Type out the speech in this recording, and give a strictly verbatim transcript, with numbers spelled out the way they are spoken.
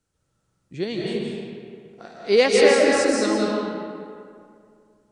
Gente, essa é a decisão.